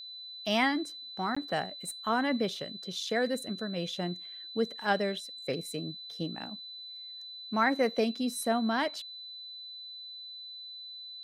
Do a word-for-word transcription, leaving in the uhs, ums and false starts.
And Martha is on a mission to share this information with others facing chemo. Martha, thank you so much.